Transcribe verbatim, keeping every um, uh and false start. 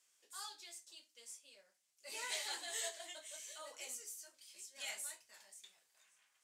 I'll just keep this here. Yeah. Oh, this is so cute. Really yes. I like that. Let's see how it goes.